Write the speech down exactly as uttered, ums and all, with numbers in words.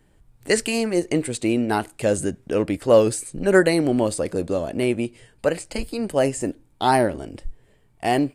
This game is interesting, not because it'll be close. Notre Dame will most likely blow out Navy, but it's taking place in Ireland. And